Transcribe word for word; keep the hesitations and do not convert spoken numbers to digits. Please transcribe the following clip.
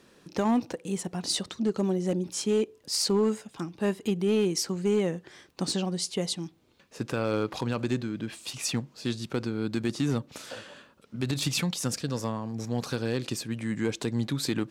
Tente, et ça parle surtout de comment les amitiés sauvent, enfin peuvent aider et sauver euh, dans ce genre de situation. C'est ta première B D de, de fiction, si je dis pas de, de bêtises. B D de fiction qui s'inscrit dans un mouvement très réel qui est celui du, du hashtag MeToo. C'est le